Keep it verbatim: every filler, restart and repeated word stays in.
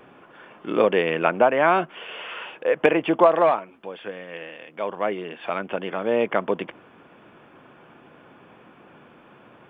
lore landarea. E, Perritxiko arloan, pues, e, gaur bai, zalantzarik gabe, kanpotik